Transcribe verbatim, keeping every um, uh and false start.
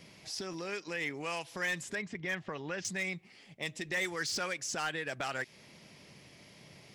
Absolutely. Well, friends, thanks again for listening. And today we're so excited about our